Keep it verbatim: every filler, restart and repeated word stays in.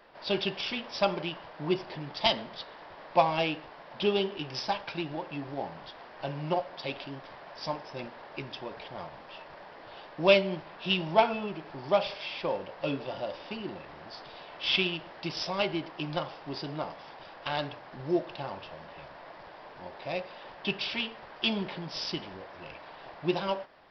So to treat somebody with contempt by doing exactly what you want and not taking something into account. When he rode roughshod over her feelings, she decided enough was enough and walked out on him. Okay? To treat inconsiderately, without